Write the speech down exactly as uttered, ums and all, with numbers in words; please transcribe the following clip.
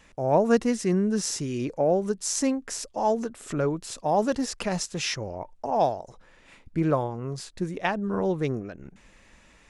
All that is in the sea, all that sinks, all that floats, all that is cast ashore, all belongs to the Admiral of England.